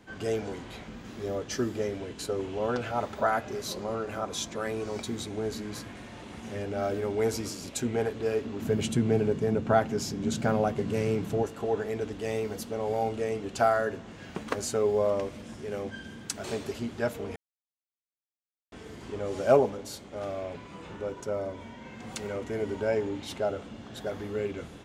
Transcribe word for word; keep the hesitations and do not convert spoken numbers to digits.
game week, you know, a true game week. So learning how to practice, learning how to strain on Tuesday, Wednesdays. And, uh, you know, Wednesdays is a two-minute day. We finish two minutes at the end of practice, and just kind of like a game, fourth quarter, end of the game. It's been a long game. You're tired. And so, uh, you know, I think the heat definitely, you know, the elements. Uh, but, uh, you know, at the end of the day, we just got to just got to be ready to